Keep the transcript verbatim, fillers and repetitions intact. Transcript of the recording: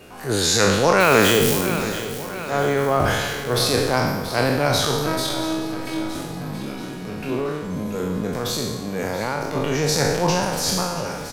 z morálky, prostě ta, ta nebyla schopná tu roli prostě hrát, protože se pořád smála.